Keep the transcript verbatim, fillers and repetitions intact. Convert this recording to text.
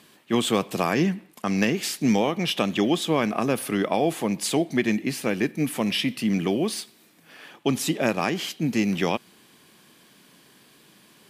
Josua drei. Am nächsten Morgen stand Josua in aller Früh auf und zog mit den Israeliten von Schittim los, und sie erreichten den Jordan